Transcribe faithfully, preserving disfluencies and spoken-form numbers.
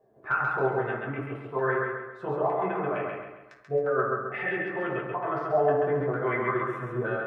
Passover and that beautiful story. So they're on their way. They're headed toward the promised land. Things are going great for the